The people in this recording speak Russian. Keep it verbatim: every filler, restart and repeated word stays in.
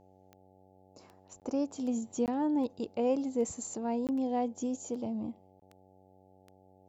встретились с дианой и эльзой со своими родителями